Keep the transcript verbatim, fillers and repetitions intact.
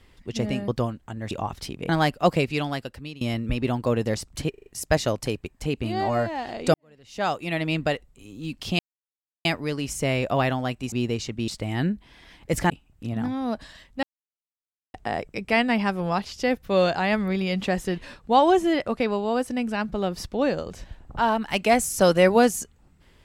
which yeah. I think people don't understand off T V. And I'm like, okay, if you don't like a comedian, maybe don't go to their ta- special tape- taping yeah, or don't yeah. go to the show. You know what I mean? But you can't, can't really say, oh, I don't like these. They should be Stan. It's kind of, you know. No. no. Uh, again, I haven't watched it, but I am really interested. What was it? Okay, well, what was an example of spoiled? Um, I guess so. There was